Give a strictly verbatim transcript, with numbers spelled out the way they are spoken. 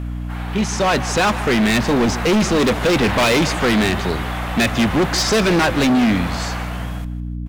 His side South Fremantle was easily defeated by East Fremantle. Matthew Brooks, Seven Nightly News.